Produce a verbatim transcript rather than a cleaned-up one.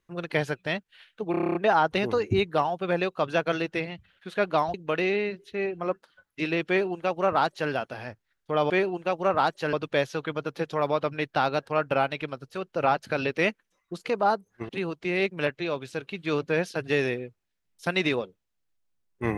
हम कह सकते हैं। तो गुंडे आते हैं तो हम्म। एक गांव पे पहले वो कब्जा कर लेते हैं, फिर उसका गांव एक बड़े से मतलब जिले पे उनका पूरा राज चल जाता है। थोड़ा बहुत पे उनका पूरा राज चल तो पैसों की मदद से, थोड़ा बहुत अपनी ताकत थोड़ा डराने की मदद से वो राज कर लेते हैं। उसके बाद हम्म। होती है एक मिलिट्री ऑफिसर की, जो होते हैं संजय देव, सनी देओल। हम्म।